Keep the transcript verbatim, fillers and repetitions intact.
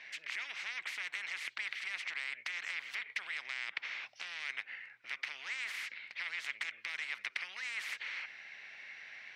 Joe Hogsett in his speech yesterday did a victory lap on the police, how he's a good buddy of the police.